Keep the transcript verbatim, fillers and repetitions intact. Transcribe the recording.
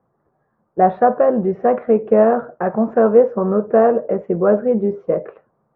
La chapelle du Sacré-Cœur a conservé son autel et ses boiseries du siècle.